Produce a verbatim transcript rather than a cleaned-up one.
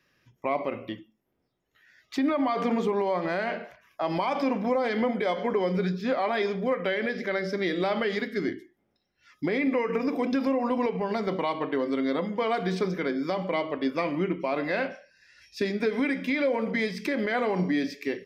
Property. சின்ன மாத்தூர்னு சொல்லுவாங்க. மாத்தூர் பூரா எம்எம்டி அப்ரூவ்டு வந்துருச்சு. ஆனால் இது பூரா ட்ரைனேஜ் கனெக்ஷன் எல்லாமே இருக்குது. மெயின் ரோட்லேருந்து கொஞ்சம் தூரம் உள்ளுக்குள்ளே போனோம்னா இந்த ப்ராப்பர்ட்டி வந்துடுங்க. ரொம்பலாம் டிஸ்டன்ஸ் கிடையாது. இதுதான் ப்ராப்பர்ட்டி, இதுதான் வீடு பாருங்கள். ஸோ இந்த வீடு கீழே ஒன் பிஹெச்கே, மேலே ஒன் பிஹெச்கே.